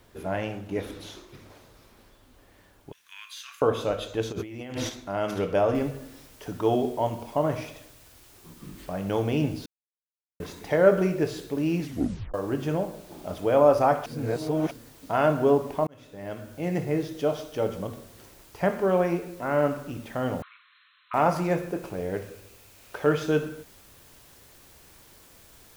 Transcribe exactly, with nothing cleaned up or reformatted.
divine gifts. Will God suffer such disobedience and rebellion to go unpunished? By no means. He is terribly displeased with original as well as actions and will punish them in his just judgment, temporally and eternally, as he hath declared, cursed